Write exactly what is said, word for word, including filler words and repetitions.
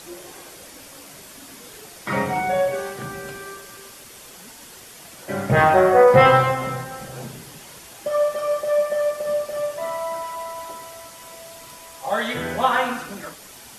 Are you blind when you're